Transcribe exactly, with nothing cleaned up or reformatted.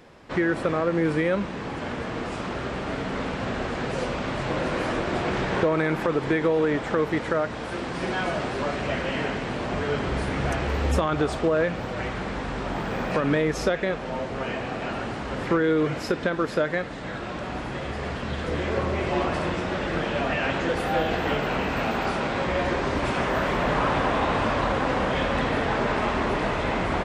Peter Sonata Museum. Going in for the big old trophy truck. It's on display from May second through September second.